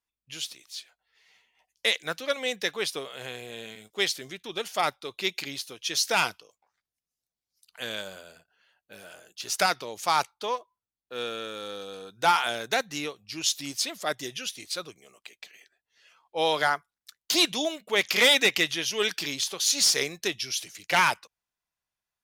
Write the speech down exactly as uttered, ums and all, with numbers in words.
giustizia. E naturalmente questo, eh, questo in virtù del fatto che Cristo ci è stato, eh, eh, ci è stato fatto eh, da, da Dio giustizia, infatti è giustizia ad ognuno che crede. Ora, chi dunque crede che Gesù è il Cristo si sente giustificato.